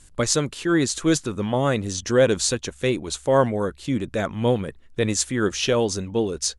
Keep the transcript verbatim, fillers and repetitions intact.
By some curious twist of the mind, his dread of such a fate was far more acute at that moment than his fear of shells and bullets.